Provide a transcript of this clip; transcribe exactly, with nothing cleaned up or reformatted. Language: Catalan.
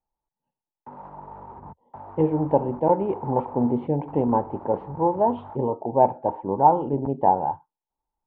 És un territori amb les condicions climàtiques rudes i la coberta floral limitada.